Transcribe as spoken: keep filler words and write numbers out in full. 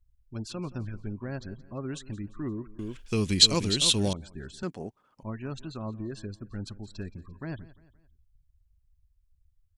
When some of them have been granted, others can be proved, though these though others, these so long as they are simple, are just as obvious as the principles taken for granted.